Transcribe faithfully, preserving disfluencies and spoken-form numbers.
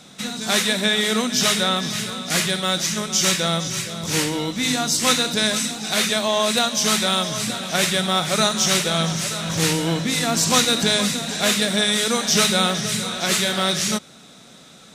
اگه حیرون شدم، اگه مجنون شدم، خوبی از خودته. اگه آدم شدم، اگه محرم شدم، خوبی از خودته. اگه حیرون شدم، اگه مجنون